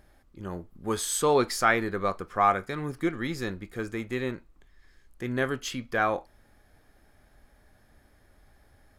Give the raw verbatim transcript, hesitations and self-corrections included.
you know, was so excited about the product, and with good reason, because they didn't, they never cheaped out